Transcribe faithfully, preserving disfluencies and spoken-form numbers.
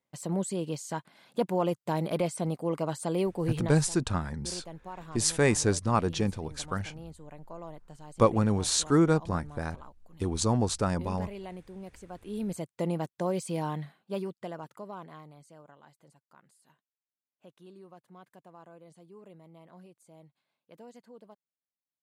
tässä musiikissa ja puolittain edessäni kulkevassa liukuhihnassa. At the best of times, his face has not a gentle expression. But when it was screwed up like that, it was almost diabolical. Ympärilläni tungeksivat ihmiset tönivät toisiaan ja juttelevat kovaan ääneen seuralaistensa kanssa. He kiljuvat matkatavaroidensa juuri menneen ohitseen ja toiset huutavat